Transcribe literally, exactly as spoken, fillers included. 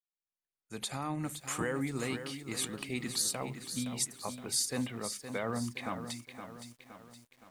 The town of Prairie Lake is located southeast of the center of Barron County.